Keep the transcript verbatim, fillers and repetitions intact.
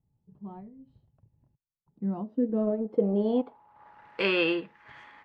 pliers. You're also going to need a